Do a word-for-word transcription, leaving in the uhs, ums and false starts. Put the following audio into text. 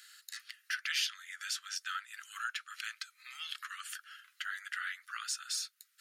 Traditionally, this was done in order to prevent mold growth during the drying process.